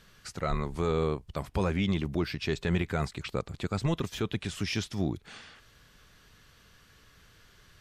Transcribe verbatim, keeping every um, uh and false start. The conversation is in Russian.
стран, в, там, в половине или в большей части американских штатов техосмотр все-таки существует.